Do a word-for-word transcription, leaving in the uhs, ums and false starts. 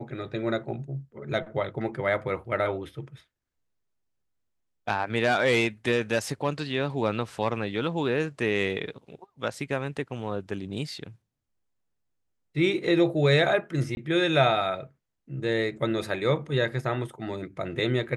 que no tengo una compu, la cual como que vaya a poder jugar a gusto, pues. Ah, mira, eh, ¿desde hace cuánto llevas jugando Fortnite? Yo lo jugué desde, uh, básicamente como desde el inicio. Sí, eh, lo jugué al principio de la, de cuando salió, pues ya que estábamos como en pandemia,